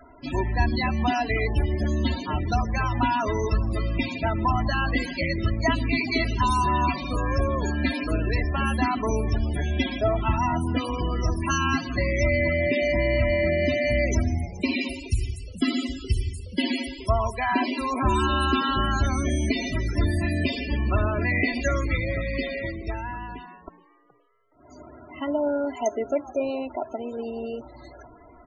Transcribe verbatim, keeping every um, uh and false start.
bukannya pelit atau gak mau, dan modal dikit yang ingin aku beri padamu, doa tulus hati. Moga Tuhan melindungi. Halo, happy birthday Kak Prilly.